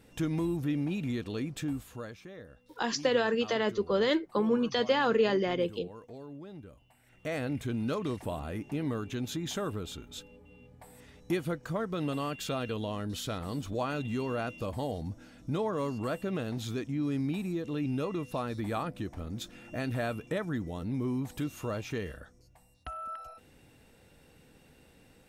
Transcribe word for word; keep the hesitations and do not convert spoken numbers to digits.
To move immediately to fresh air. Astero argitaratuko den komunitatea orrialdearekin. And to notify emergency services. If a carbon monoxide alarm sounds while you're at the home, Nora recommends that you immediately notify the occupants and have everyone move to fresh air.